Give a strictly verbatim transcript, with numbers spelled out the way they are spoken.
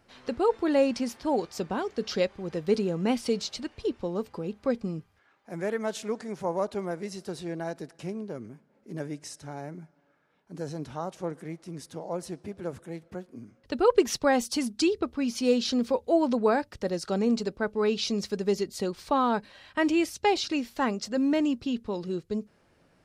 The Pope relayed his thoughts about the trip with a video message to the people of Great Britain. I'm very much looking forward to my visit to the United Kingdom in a week's time, and I send heartfelt greetings to all the people of Great Britain. The Pope expressed his deep appreciation for all the work that has gone into the preparations for the visit so far, and he especially thanked the many people who've been